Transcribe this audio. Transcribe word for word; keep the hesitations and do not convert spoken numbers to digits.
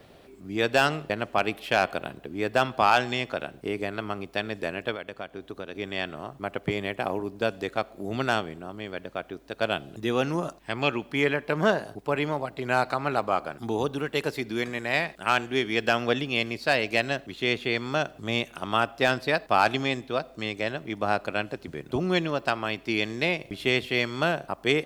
වියදම් ගැන පරීක්ෂා කරන්න. වියදම් පාලනය කරන්න. ඒ ගැන මම හිතන්නේ දැනට වැඩ කටයුතු කරගෙන යනවා. මට පේන හැට අවුරුද්දක් දෙකක් ඌමනා වෙනවා මේ වැඩ කටයුත්ත කරන්න. දෙවනුව හැම රුපියලටම උපරිම වටිනාකම ලබා ගන්න. බොහෝ දුරට ඒක සිදු වෙන්නේ නැහැ ආණ්ඩුවේ වියදම් වලින්. ඒ නිසා ඒ ගැන විශේෂයෙන්ම මේ අමාත්‍යාංශයත් පාර්ලිමේන්තුවත් මේ ගැන විභාග කරන්න තිබෙනවා. තුන්වෙනිව තමයි තියෙන්නේ විශේෂයෙන්ම අපේ